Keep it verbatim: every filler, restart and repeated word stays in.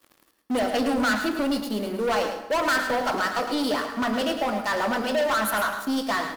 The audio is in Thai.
เหนือไปดูมาที่พื้นอีกทีหนึ่งด้วยว่ามาโต๊ะกับมาเก้าอี้อ่ะมันไม่ได้ปนกันแล้วมันไม่ได้วางสลับที่กัน